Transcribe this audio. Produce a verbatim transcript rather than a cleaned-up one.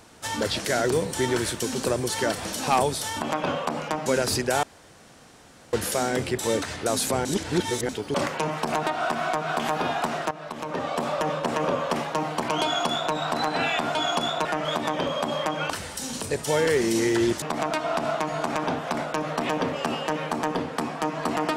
Da Chicago, quindi ho vissuto tutta la musica house, poi la Sida, poi il funky, poi l'house funk, tutto. E poi